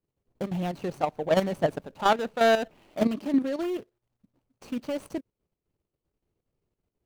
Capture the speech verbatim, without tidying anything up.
enhance your self-awareness as a photographer, and it can really teach us to